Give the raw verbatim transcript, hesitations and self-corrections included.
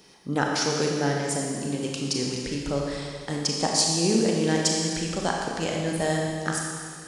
natural good manners, and you know they can deal with people. And if that's you and you like dealing with people, that could be another